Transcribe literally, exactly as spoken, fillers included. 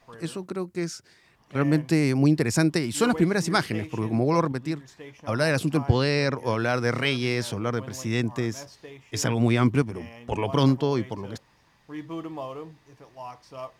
Eso creo que es realmente muy interesante y son las primeras imágenes, porque como vuelvo a repetir, hablar del asunto del poder o hablar de reyes o hablar de presidentes es algo muy amplio, pero por lo pronto y por lo que